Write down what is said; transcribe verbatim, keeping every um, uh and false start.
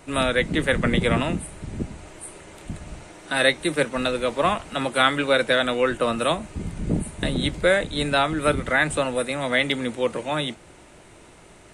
Rectifier பண்ணிக்கிறணும். Rectifier பண்ணதுக்கப்புறம் நமக்கு amplifier தேவையான வோல்ட் வந்துடும். இப்போ இந்த ஆம்பிள்ஃபயருக்கு டிரான்ஸ்ஃபார்மர் பார்த்தீங்கன்னா வைண்டிங் பண்ணி போட்டிருக்கோம்.